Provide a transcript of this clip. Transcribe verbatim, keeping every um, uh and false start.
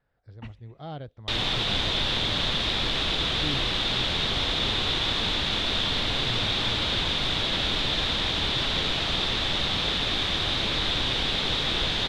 Ja semmoista niinku äärettömän...